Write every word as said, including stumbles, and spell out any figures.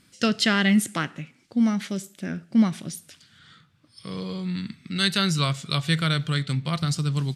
tot ce are în spate. Cum a fost? Cum a fost? Uh, noi ți-am zis, la, la fiecare proiect în parte am stat de vorbă